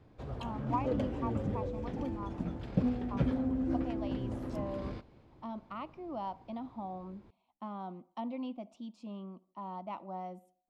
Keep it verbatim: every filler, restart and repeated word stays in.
Um, why do you have this passion? What's going on here? Awesome. Okay, ladies. So um, I grew up in a home um, underneath a teaching uh, that was